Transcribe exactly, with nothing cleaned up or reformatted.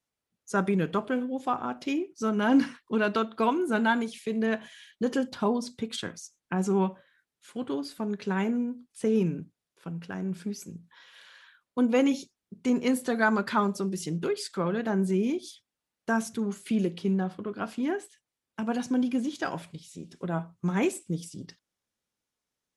Sabine Doppelhofer Punkt at, sondern oder .com, sondern ich finde Little Toes Pictures, also Fotos von kleinen Zehen, von kleinen Füßen. Und wenn ich den Instagram-Account so ein bisschen durchscrolle, dann sehe ich, dass du viele Kinder fotografierst, aber dass man die Gesichter oft nicht sieht oder meist nicht sieht.